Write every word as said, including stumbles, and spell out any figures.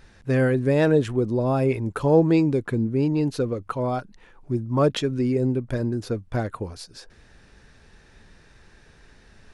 Their advantage would lie in combing the convenience of a cart with much of the independence of pack horses.